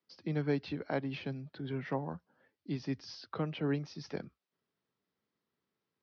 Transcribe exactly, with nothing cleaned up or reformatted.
most innovative addition to the genre is its countering system.